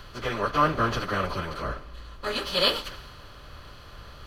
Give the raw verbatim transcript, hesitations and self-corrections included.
is getting worked on, burned to the ground, including the car. Are you kidding?